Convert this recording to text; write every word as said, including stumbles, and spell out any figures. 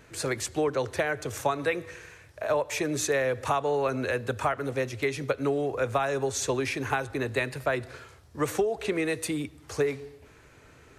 have explored alternative funding options, uh, Pavel and uh, Department of Education, but no uh, viable solution has been identified. Rafo community play